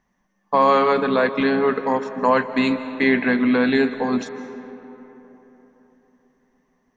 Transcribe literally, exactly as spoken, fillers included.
However, the likelihood of not being paid regularly is also